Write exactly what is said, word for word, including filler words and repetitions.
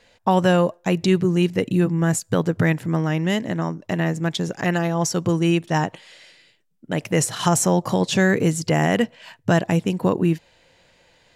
Although I do believe that you must build a brand from alignment, and all, and as much as, and I also believe that like this hustle culture is dead. But I think what we've